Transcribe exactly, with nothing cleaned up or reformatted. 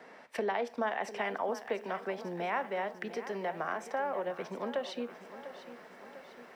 Vielleicht mal als kleinen Ausblick noch, welchen Mehrwert bietet denn der Master oder welchen Unterschied